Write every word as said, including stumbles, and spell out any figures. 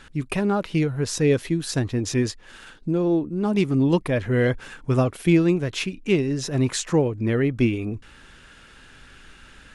You cannot hear her say a few sentences, no, not even look at her, without feeling that she is an extraordinary being.